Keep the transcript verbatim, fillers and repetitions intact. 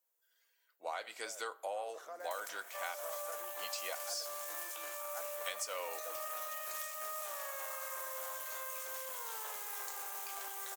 Why? Because they're all larger cap E T Fs. And so